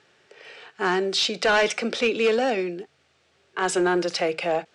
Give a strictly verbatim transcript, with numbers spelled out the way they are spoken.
And she died completely alone. As an undertaker,